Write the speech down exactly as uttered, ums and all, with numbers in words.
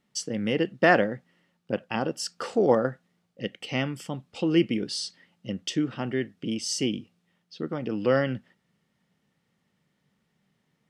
They made it better, but at its core, it came from Polybius in two hundred B C. So we're going to learn